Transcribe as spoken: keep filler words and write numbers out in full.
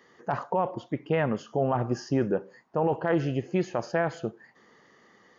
copos pequenos com larvicida. Então, locais de difícil acesso,